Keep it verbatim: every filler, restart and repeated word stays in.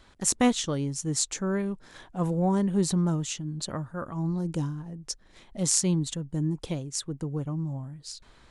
Especially is this true of one whose emotions are her only guides, as seems to have been the case with the widow Morris.